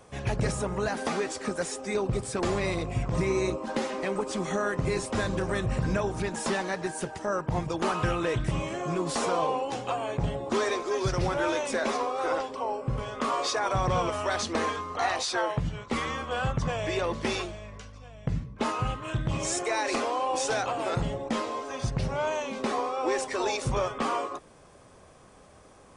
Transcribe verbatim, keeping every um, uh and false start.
I guess I'm left rich cause I still get to win, dig? And what you heard is thundering. No Vince Young, I did superb on the Wonderlic. New soul. Go ahead and Google the Wonderlic test. Shout out all the freshmen. Asher, B O B, Scotty, what's up? Huh? Wiz Khalifa.